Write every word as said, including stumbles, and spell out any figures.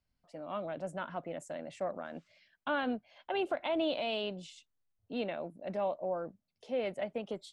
you in the long run. It does not help you necessarily in the short run. Um, I mean, for any age, you know, adult or kids, I think it's